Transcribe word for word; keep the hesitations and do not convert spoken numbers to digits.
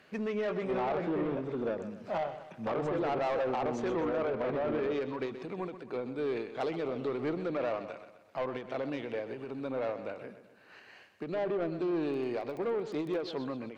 இருந்தீங்க அப்படிங்கிற அரசியல் இருந்திருக்கிறாரு. அரசியல் உள்ளார என்னுடைய திருமணத்துக்கு வந்து கலைஞர் வந்து ஒரு விருந்தினராக வந்தார். அவருடைய தலைமை கிடையாது, விருந்தினராக வந்தார். பின்னாடி வந்து அதை கூட ஒரு செய்தியாக சொல்லணும்னு நினைக்கிறேன்.